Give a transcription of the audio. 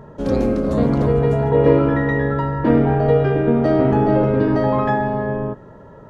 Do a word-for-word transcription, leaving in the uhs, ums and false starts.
어떤 어, 그런